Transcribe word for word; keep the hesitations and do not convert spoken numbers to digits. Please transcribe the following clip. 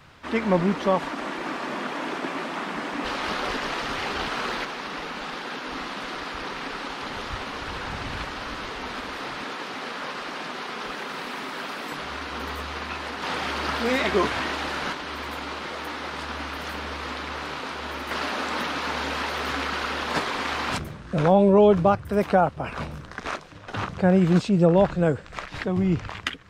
Take my boots off. There you go. The long road back to the car park. Can't even see the lock now. Just a wee